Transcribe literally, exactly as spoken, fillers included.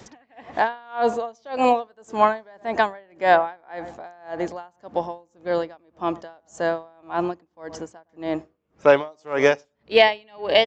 Uh, I, was, I was struggling a little bit this morning, but I think I'm ready to go. I, I've uh, these last couple holes have really got me pumped up, so um, I'm looking forward to this afternoon. Same answer, I guess. Yeah, you know, it,